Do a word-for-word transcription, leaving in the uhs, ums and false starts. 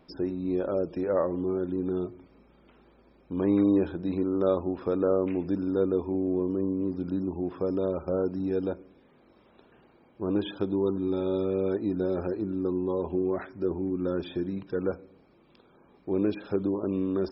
سيئات أعمالنا من يهده الله فلا مضل له ومن يضلله فلا هادي له ونشهد أن لا إله إلا الله وحده لا شريك له ونشهد أن